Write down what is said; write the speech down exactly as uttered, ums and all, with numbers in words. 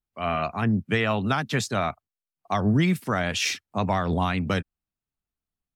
uh, unveil not just a, a refresh of our line, but